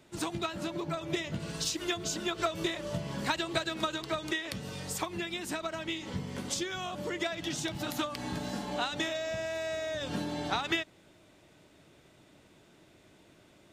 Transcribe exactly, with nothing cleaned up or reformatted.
성도 한 성도 가운데, 심령 심령 가운데, 가정 가정 마정 가운데 성령의 사바람이 주여 불게 해 주시옵소서. 아멘. 아멘.